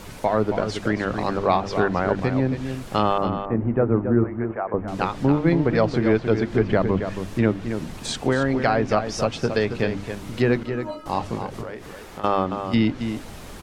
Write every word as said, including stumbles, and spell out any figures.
far the best screener on the roster, in my opinion. Um, and he does a really good job of not moving, but he also does a good job of, you know, squaring guys up such that they can get a get a off of it, right? Um, he, he